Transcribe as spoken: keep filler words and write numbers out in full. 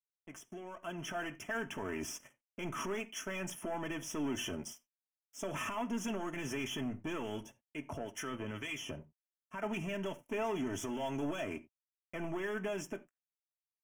explore uncharted territories, and create transformative solutions. So how does an organization build a culture of innovation? How do we handle failures along the way? And where does the